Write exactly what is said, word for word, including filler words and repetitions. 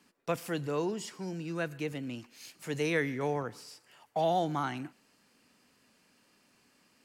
but for those whom you have given me, for they are yours, all mine,